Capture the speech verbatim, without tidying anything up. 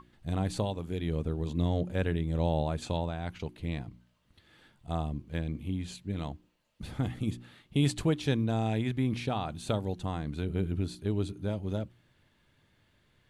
and I saw the video. There was no editing at all. I saw the actual cam. Um, and he's, you know, he's he's twitching. Uh, he's being shot several times. It, it was it was that was that.